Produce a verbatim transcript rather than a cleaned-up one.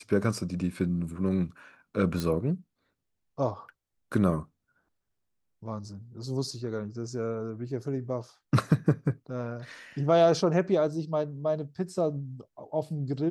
Prinzipiell kannst du dir die für eine Wohnung äh, besorgen. Ach, Genau. Wahnsinn. Das wusste ich ja gar nicht. Das ist ja, da bin ich ja völlig baff. Da, ich war ja schon happy, als ich mein, meine Pizza auf dem Grill